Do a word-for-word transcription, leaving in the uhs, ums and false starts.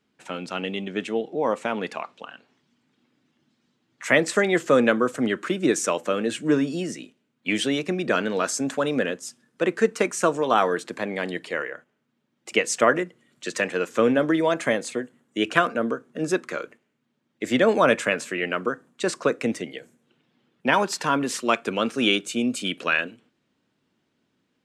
phones on an individual or a family talk plan. Transferring your phone number from your previous cell phone is really easy. Usually it can be done in less than twenty minutes, but it could take several hours depending on your carrier. To get started, just enter the phone number you want transferred, the account number, and zip code. If you don't want to transfer your number, just click Continue. Now it's time to select a monthly A T and T plan,